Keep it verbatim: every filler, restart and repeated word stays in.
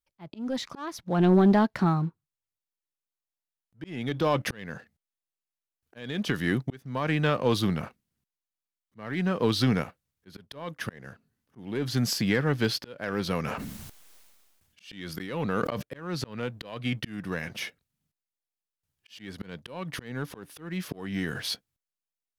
at English Class one oh one dot com. Being a dog trainer. An interview with Marina Ozuna. Marina Ozuna is a dog trainer who lives in Sierra Vista, Arizona. She is the owner of Arizona Doggy Dude Ranch. She has been a dog trainer for thirty-four years.